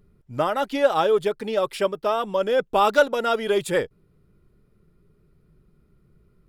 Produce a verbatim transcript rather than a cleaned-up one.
નાણાકીય આયોજકની અક્ષમતા મને પાગલ બનાવી રહી છે.